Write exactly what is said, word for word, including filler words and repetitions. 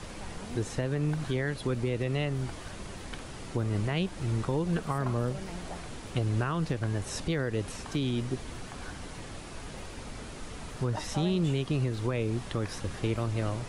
The seven years would be at an end when a knight in golden armor and mounted on a spirited steed was seen making his way towards the fatal hill.